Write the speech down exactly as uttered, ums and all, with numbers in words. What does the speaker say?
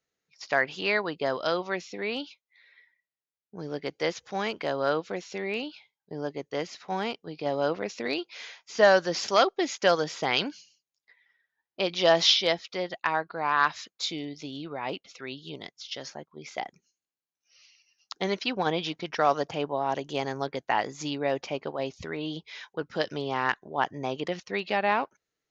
Start here, we go over three. We look at this point, go over three. We look at this point, we go over three. So the slope is still the same. It just shifted our graph to the right three units, just like we said. And if you wanted, you could draw the table out again and look at that. Zero take away three would put me at what negative three got out.